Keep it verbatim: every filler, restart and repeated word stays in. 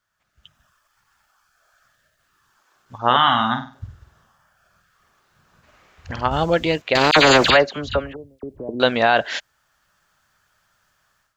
हाँ हाँ, बट यार क्या करो भाई, तुम समझो मेरी प्रॉब्लम यार।